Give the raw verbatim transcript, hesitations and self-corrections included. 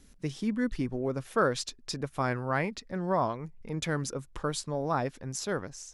The Hebrew people were the first to define right and wrong in terms of personal life and service.